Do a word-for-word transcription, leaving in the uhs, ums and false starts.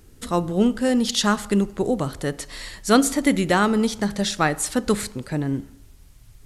Frau Brunke nicht scharf genug beobachtet, sonst hätte die Dame nicht nach der Schweiz verduften können.